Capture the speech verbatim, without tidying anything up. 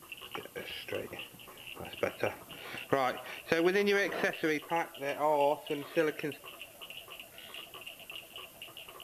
Get this straight. That's better. Right, so within your accessory pack there are some silicone